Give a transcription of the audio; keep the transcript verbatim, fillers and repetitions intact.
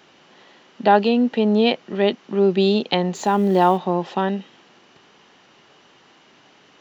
Daging Penyet Red Ruby and SAM Lau Hor Fun